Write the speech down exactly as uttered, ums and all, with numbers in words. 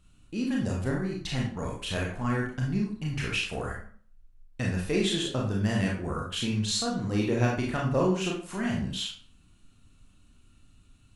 Even the very tent ropes had acquired a new interest for him, and the faces of the men at work seemed suddenly to have become those of friends.